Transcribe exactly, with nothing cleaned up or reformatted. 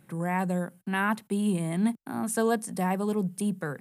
rather not be in. Uh, so let's dive a little deeper